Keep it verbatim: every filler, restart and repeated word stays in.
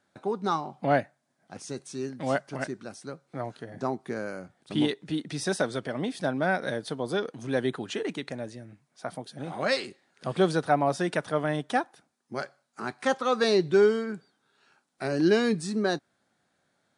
la Côte-Nord. Ouais. À Sept-Îles, ouais, toutes ouais. ces places-là. Donc, euh, Donc euh, puis, bon. puis, puis ça, ça vous a permis finalement, euh, tu sais, pour dire, vous l'avez coaché, l'équipe canadienne. Ça a fonctionné. Ah oui. Donc là, vous êtes ramassé quatre-vingt-quatre? Oui. En quatre-vingt-deux, un lundi matin,